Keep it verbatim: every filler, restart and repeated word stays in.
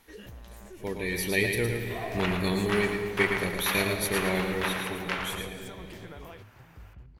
Four days later, Montgomery picked up seven survivors from the ship.